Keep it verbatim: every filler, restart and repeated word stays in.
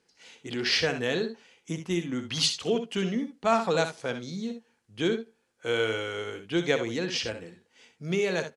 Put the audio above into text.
Et le Chanel était le bistrot tenu par la famille de, euh, de Gabrielle Chanel. Mais à la